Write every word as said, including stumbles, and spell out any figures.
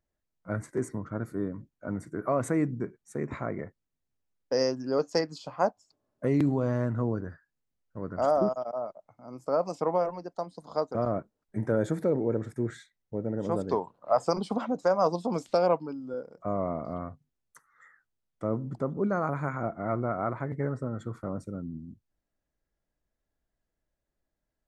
انا نسيت اسمه، مش عارف ايه. انا نسيت اه سيد سيد حاجه. آه، الواد سيد الشحات. ايوه هو ده، هو ده اه شفتوش. اه اه انا استغربت، بس ربع رمي ده بتاع مصطفى خاطر. اه انت شفته ولا ما شفتوش؟ هو ده انا كان قصدي عليه. شفته، اصل انا بشوف احمد فهمي على طول فمستغرب من ال... اه اه طب طب قول لي على على على, على حاجه كده مثلا اشوفها مثلا.